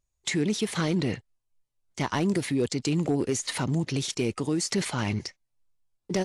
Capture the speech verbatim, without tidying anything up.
Natürliche Feinde. Der eingeführte Dingo ist vermutlich der größte Feind.